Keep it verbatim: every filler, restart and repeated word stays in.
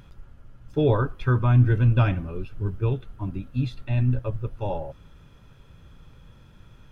Four turbine-driven dynamos were built on the east end of the fall.